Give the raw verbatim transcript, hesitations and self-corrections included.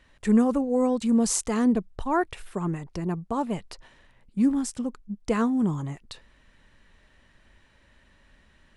To know the world, you must stand apart from it and above it. You must look down on it.